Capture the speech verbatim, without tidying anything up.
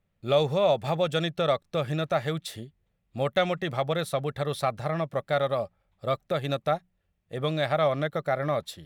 ଲୌହ ଅଭାବଜନିତ ରକ୍ତହୀନତା ହେଉଛି ମୋଟାମୋଟି ଭାବରେ ସବୁଠାରୁ ସାଧାରଣ ପ୍ରକାରର ରକ୍ତହୀନତା ଏବଂ ଏହାର ଅନେକ କାରଣ ଅଛି ।